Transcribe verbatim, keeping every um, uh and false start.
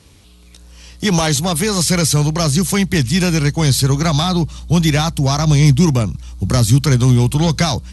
E mais uma vez a seleção do Brasil foi impedida de reconhecer o gramado onde irá atuar amanhã em Durban. O Brasil treinou em outro local